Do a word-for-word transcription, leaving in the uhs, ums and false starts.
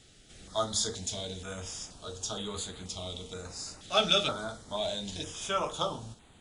I'm sick and tired of this. I can tell you're sick and tired of this. I'm loving it. Martin. It's Sherlock Holmes.